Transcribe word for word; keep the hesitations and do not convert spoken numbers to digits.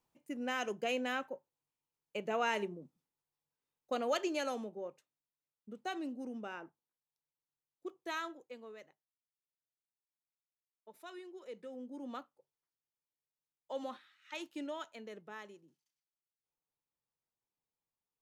tirnaɗo gaynako e dawali mum kono waɗi nyalawma goto ndu tami nguru mbaalu kuttangu e ngo weɗa o fawi ngu e dow nguru makko omo haykino e nder baali ɗi